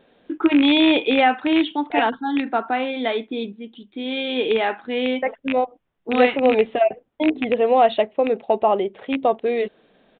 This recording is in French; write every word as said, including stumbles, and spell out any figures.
Tu connais, et après, je pense qu'à la fin, le papa, il a été exécuté, et après... Exactement. Ouais. Exactement, mais c'est un film qui vraiment à chaque fois me prend par les tripes un peu.